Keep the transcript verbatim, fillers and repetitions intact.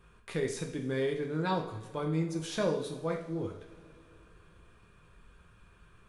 case had been made in an alcove by means of shelves of white wood.